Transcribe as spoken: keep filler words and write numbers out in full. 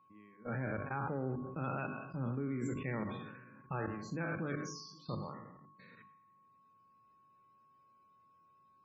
I have Apple uh, uh, Movies account. I use Netflix, so on.